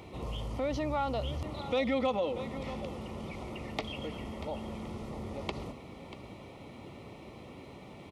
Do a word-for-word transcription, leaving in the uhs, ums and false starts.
Permission granted. Thank you, couple. Thank you, couple. Oh.